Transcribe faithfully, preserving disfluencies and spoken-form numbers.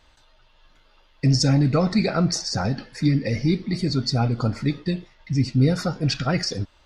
In seine dortige Amtszeit fielen erhebliche soziale Konflikte, die sich mehrfach in Streiks entwickelten.